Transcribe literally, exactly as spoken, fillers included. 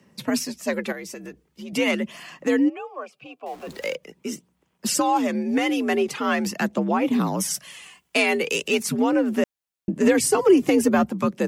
His press secretary said that he did. There are numerous people that saw him many, many times at the White House. And it's one of the, there's so many things about the book that